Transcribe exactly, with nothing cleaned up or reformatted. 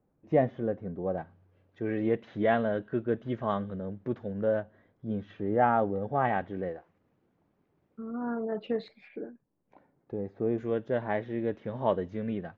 见识了挺多的，就是也体验了各个地方可能不同的饮食呀、文化呀之类的。啊，那确实是。对，所以说这还是一个挺好的经历的。